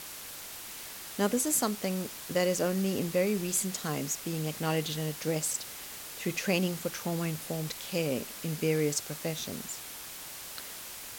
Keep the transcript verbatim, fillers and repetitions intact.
Now, this is something that is only in very recent times being acknowledged and addressed through training for trauma-informed care in various professions.